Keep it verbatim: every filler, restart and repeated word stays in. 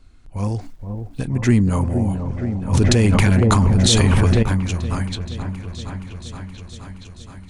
Well, well, let me dream no more of the day cannot compensate for the pangs of night.